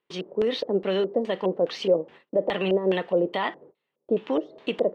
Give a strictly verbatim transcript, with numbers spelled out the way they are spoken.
i cuirs en productes de confecció, determinant la qualitat, tipus i tractament.